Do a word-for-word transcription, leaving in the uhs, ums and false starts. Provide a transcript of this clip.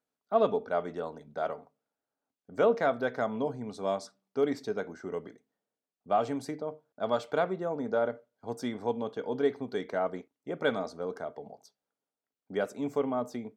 alebo pravidelným darom. Veľká vďaka mnohým z vás, ktorí ste tak už urobili. Vážim si to a váš pravidelný dar, hoci v hodnote odrieknutej kávy, je pre nás veľká pomoc. Viac informácií